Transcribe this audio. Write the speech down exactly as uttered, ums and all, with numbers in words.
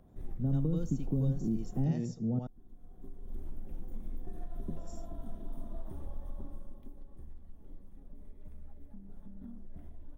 Number sequence is S one.